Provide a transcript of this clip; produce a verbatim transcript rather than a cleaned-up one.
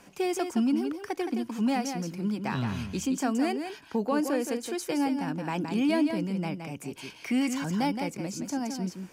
마트에서 국민 행복카드를 그냥 구매하시면 됩니다. 음. 이 신청은 보건소에서 출생한 다음에 만 일 년 되는 날까지 그 전날까지만 신청하시면